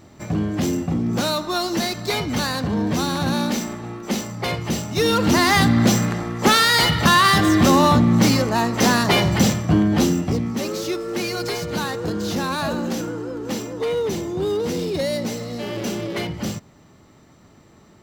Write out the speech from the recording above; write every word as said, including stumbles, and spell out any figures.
Love will make your mind go wild. You have crying eyes, Lord, feel like dying. It makes you feel just like a child. Ooh, yeah.